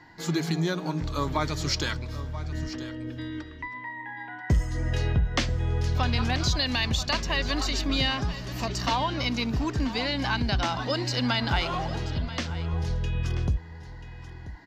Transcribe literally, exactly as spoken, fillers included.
zu definieren und äh, weiter zu stärken. Von den Menschen in meinem Stadtteil wünsche ich mir Vertrauen in den guten Willen anderer und in meinen eigenen.